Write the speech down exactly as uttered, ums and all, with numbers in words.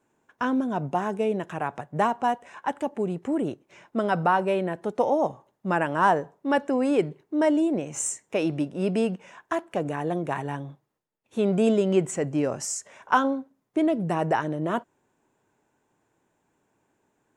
ang mga bagay na karapat-dapat at kapuri-puri, mga bagay na totoo, marangal, matuwid, malinis, kaibig-ibig at kagalang-galang. Hindi lingid sa Diyos ang pinagdadaanan natin.